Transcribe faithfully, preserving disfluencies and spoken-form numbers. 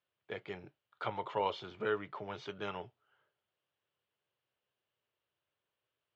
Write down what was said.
that can come across as very coincidental.